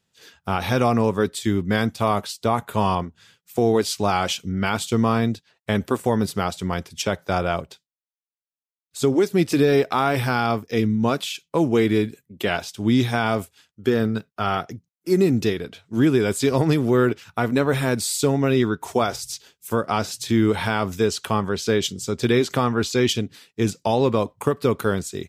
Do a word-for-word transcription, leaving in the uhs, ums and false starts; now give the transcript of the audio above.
uh, head on over to mantalks.com forward slash mastermind and performance mastermind to check that out. So with me today, I have a much awaited guest. We have been uh, inundated. Really, that's the only word. I've never had so many requests for us to have this conversation. So today's conversation is all about cryptocurrency.